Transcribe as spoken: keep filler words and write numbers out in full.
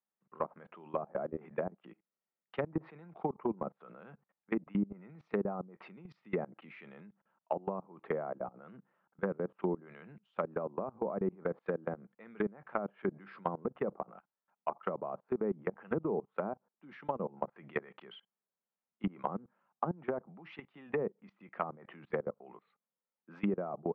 rahmetullahi aleyh der ki, kendisinin kurtulmasını ve dininin selametini isteyen kişinin Allahu Teala'nın ve Resulünün sallallahu aleyhi ve sellem emrine karşı düşmanlık yapana, akrabası ve yakını da olsa düşman olması gerekir. İman ancak bu şekilde istikamet üzere olur. Zira bu